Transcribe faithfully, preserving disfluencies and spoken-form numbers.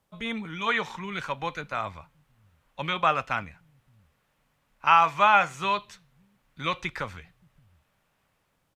רבים לא יוכלו לכבות את האהבה. אומר בעל התניא, האהבה הזאת לא תיכבה.